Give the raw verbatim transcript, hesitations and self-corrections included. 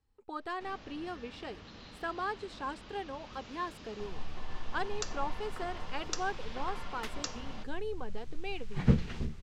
પોતાના પ્રિય વિષય સમાજશાસ્ત્રનો અભ્યાસ કર્યો અને પ્રોફેસર એડવર્ડ રોસ પાસેથી ઘણી મદદ મેળવી.